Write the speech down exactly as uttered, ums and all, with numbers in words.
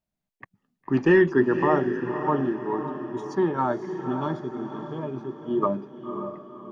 Kuid eelkõige praegusel Hollywood just see aeg, mil naised on küll tõelised diivad.